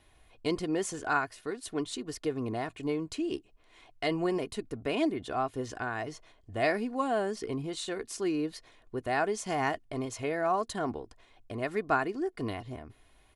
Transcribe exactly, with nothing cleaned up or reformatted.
into Missus Oxford's when she was giving an afternoon tea, and when they took the bandage off his eyes, there he was in his shirt sleeves, without his hat and his hair all tumbled, and everybody looking at him.